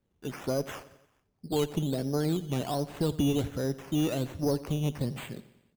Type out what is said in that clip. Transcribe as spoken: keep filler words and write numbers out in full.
Such working memory might also be referred to as working attention.